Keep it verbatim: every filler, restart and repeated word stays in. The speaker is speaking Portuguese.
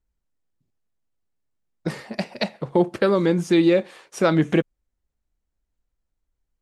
Ou pelo menos eu ia, sei lá, me